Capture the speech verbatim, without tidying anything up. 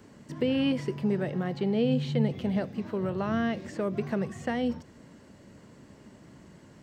Space, it can be about imagination, it can help people relax or become excited.